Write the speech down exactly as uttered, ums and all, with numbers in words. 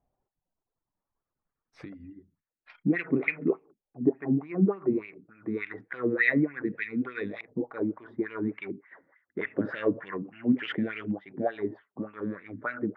Sí. Mira, por ejemplo, dependiendo de del estado de ánimo, dependiendo de la época, yo considero de que he pasado por muchos géneros musicales, como la infancia.